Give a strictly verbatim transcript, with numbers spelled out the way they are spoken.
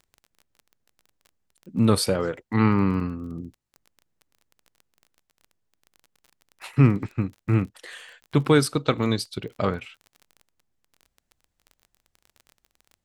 No sé, a ver. mm, Tú puedes contarme una historia. A ver.